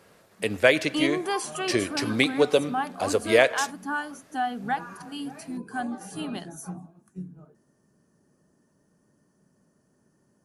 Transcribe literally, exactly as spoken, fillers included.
invited you to, to meet with them as of yet. Advertise directly to consumers.